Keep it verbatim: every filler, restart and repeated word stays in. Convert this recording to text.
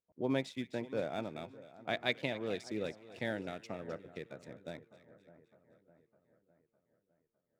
What makes you think that? I don't know. I I can't really see, like, Karen not trying to replicate that same thing.